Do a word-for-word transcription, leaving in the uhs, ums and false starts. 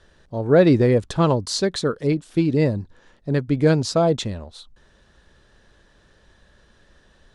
Already they have tunneled six or eight feet in and have begun side channels.